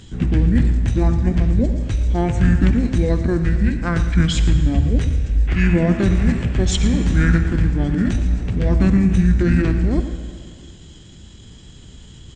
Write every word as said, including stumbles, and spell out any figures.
తీసుకొని దాంట్లో మనము హాఫ్ లీటర్ వాటర్ అనేది యాడ్ చేసుకున్నాము. ఈ వాటర్ని ఫస్ట్ వేడెక్కనివ్వాలి. వాటర్ హీట్ అయ్యాక